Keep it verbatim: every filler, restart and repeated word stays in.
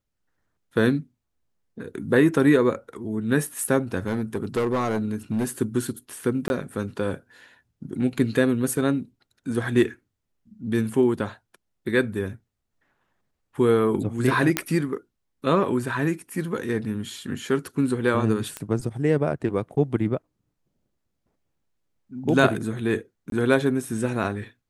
فاهم؟ بأي طريقة بقى والناس تستمتع. فاهم؟ انت بتدور بقى على ان الناس تتبسط وتستمتع، فانت ممكن تعمل مثلا زحليقة بين فوق وتحت، بجد يعني. و- زحليقة؟ وزحاليق كتير بقى. اه، وزحاليق كتير بقى، يعني مش مش شرط تكون زحليقة ما هي واحدة مش بس. تبقى زحلية بقى، تبقى كوبري بقى. لا، كوبري. زحليقة زحليقة عشان الناس تتزحلق عليها.